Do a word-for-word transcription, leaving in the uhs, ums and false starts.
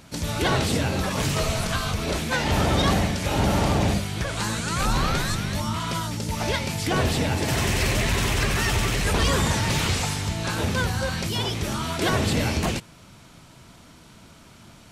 Gotcha!